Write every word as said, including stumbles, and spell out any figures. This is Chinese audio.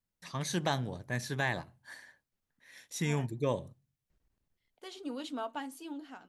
尝试办过，但失败了，信用不够。但是你为什么要办信用卡